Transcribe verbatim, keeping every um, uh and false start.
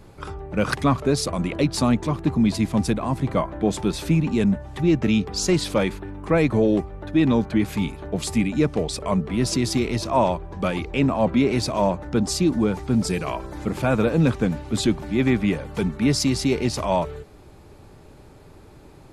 Rig klagtes aan die Uitsaai Klagtekommissie van Suid-Afrika, posbus vier een twee drie ses vyf, Craig Hall twee nul twee vier of stuur 'n e-pos aan b c c s a by n a b s a punt co punt z a. Vir verdere inligting besoek w w w punt b c c s a